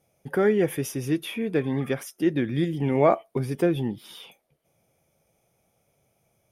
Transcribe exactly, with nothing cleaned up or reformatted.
McCoy a fait ses études à l'université de l'Illinois aux États-Unis.